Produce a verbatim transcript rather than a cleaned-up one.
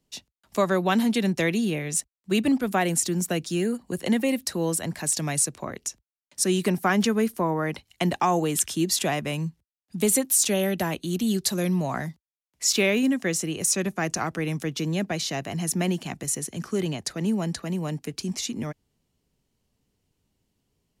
For over one hundred thirty years, we've been providing students like you with innovative tools and customized support, so you can find your way forward and always keep striving. Visit strayer dot e d u to learn more. Strayer University is certified to operate in Virginia by Chev and has many campuses, including at twenty-one twenty-one fifteenth Street North.